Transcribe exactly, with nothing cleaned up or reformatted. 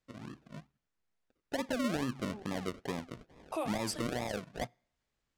Entretenimento, no final das contas. Mas é